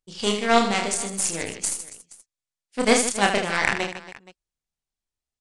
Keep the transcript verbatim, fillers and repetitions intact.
Behavioral Medicine Series. For this webinar, I'm